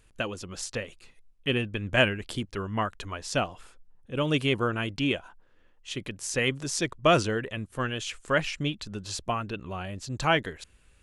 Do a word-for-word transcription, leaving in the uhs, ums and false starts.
That was a mistake. It had been better to keep the remark to myself. It only gave her an idea. She could save the sick buzzard and furnish fresh meat to the despondent lions and tigers.